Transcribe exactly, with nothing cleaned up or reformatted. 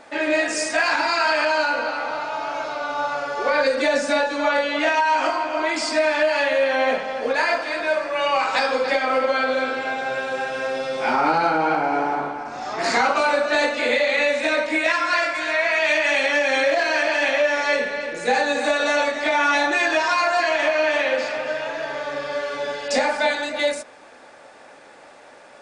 السهر والجسد وياهم مشى ولكن الروح بكربلاء آه خبر تجهيزك يا عقلي زلزل اركان العرش كفن جسد